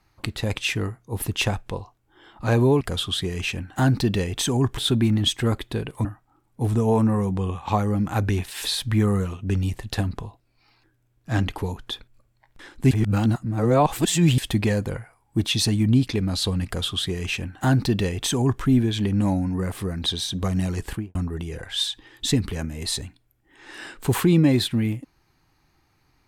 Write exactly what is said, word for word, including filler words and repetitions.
architecture of the chapel. I have all association antedates also been instructed on of the Honorable Hiram Abiff's burial beneath the temple. End quote. The Banamarafu together, which is a uniquely Masonic association, antedates all previously known references by nearly three hundred years. Simply amazing. For Freemasonry,